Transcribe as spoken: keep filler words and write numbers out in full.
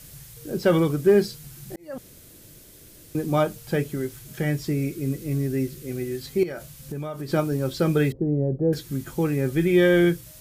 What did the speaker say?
Let's have a look at this. It might take your fancy in any of these images here. There might be something of somebody sitting at a desk recording a video.